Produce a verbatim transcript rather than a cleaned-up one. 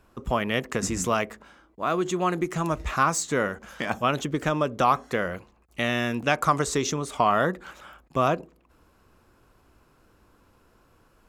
disappointed because he's like, why would you want to become a pastor? Yeah. Why don't you become a doctor? And that conversation was hard, but